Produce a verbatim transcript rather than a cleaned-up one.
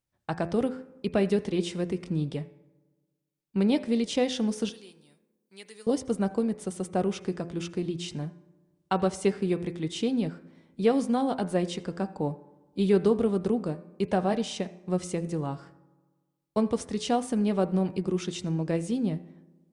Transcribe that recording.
о которых и пойдет речь в этой книге. Мне, к величайшему сожалению, не довелось познакомиться со старушкой-коклюшкой лично. Обо всех ее приключениях я узнала от зайчика Коко, ее доброго друга и товарища во всех делах. Он повстречался мне в одном игрушечном магазине,